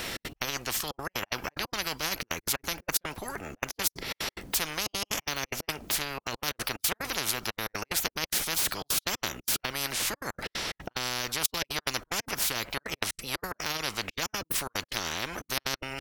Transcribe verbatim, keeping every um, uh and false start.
paying the full rate. I, I do want to go back to that because I think that's important. It's just, to me, and I think to a lot of conservatives at the very least, that makes fiscal sense. I mean, sure, uh, just like you're in the private sector, if you're out of a job for a time, then